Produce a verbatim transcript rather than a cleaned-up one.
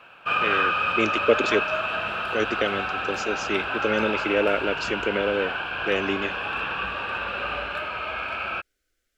eh, veinticuatro siete prácticamente. Entonces sí, yo también elegiría la, la opción primera de, de en línea.